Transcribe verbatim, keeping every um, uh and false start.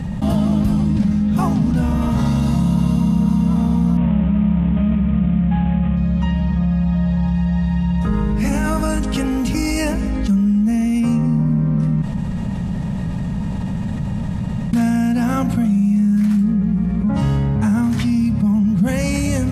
Hold on. Heaven can hear your name, that I'm praying.